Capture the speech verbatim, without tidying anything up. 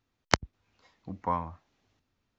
упала